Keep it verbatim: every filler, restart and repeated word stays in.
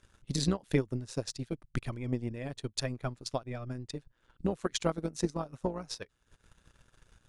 He does not feel the necessity for becoming a millionaire to obtain comforts like the Alimentive, nor for extravagances like the Thoracic.